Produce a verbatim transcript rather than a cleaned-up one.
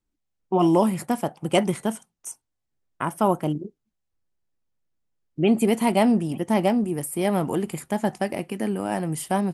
والله اختفت بجد اختفت. عارفه واكلمها. بنتي بيتها جنبي بيتها جنبي، بس هي ما بقولك اختفت فجأة كده، اللي هو انا مش فاهمه